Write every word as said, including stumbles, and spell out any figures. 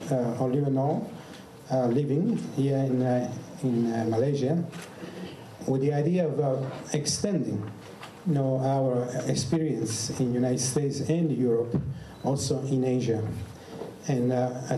uh, of Lebanon uh, living here in, uh, in uh, Malaysia with the idea of uh, extending you know, our experience in the United States and Europe, also in Asia. And uh, I